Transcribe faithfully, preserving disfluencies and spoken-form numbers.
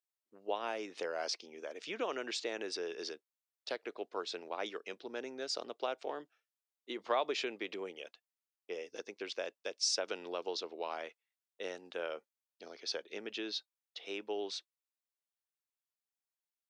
why they're asking you that. If you don't understand as a as a technical person why you're implementing this on the platform, you probably shouldn't be doing it. Okay? I think there's that that seven levels of why, and uh, you know, like I said, images, tables,